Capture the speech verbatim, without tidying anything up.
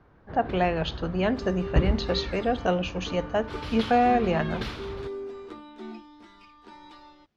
Aplega estudiants de diferents esferes de la societat israeliana.